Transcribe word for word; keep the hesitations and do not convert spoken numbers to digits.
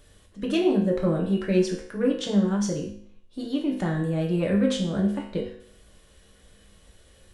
At the beginning of the poem he praised with great generosity. He even found the idea original and effective.